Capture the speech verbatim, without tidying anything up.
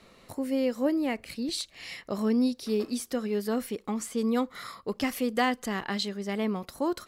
Trouver Roni Akrish, Roni qui est historiosophe et enseignant au Café Date à, à Jérusalem entre autres.